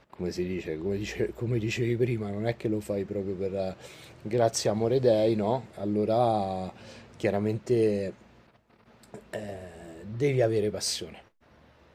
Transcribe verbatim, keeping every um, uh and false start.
come si dice, come, dice, come dicevi prima, non è che lo fai proprio per eh, grazie amore dei, no? Allora chiaramente eh, devi avere passione.